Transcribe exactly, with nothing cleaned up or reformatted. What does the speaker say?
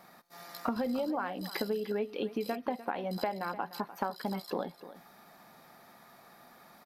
O hynny ymlaen, cyfeiriwyd ei diddordebau yn bennaf at atal cenhedlu.